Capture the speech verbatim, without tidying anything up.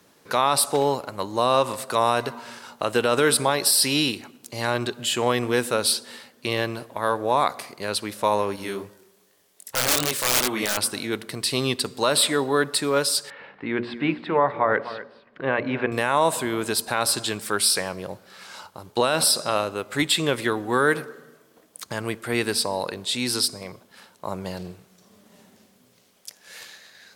the gospel and the love of God, uh, that others might see and join with us in our walk as we follow you. Our Heavenly Father, we ask that you would continue to bless your word to us, that you would speak to our hearts, uh, even now through this passage in First Samuel. Uh, bless uh, the preaching of your word, and we pray this all in Jesus' name. Amen.